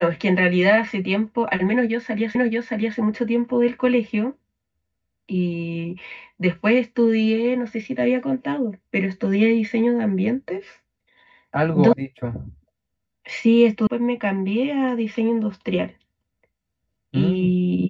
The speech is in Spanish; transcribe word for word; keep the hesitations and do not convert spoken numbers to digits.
No, es que en realidad hace tiempo, al menos yo salí, al menos yo salí hace mucho tiempo del colegio y después estudié, no sé si te había contado, pero estudié diseño de ambientes. Algo Do- dicho. Sí, estudié, después me cambié a diseño industrial. Mm, y